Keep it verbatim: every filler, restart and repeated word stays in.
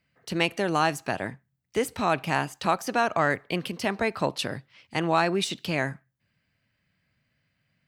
to make their lives better. This podcast talks about art in contemporary culture and why we should care.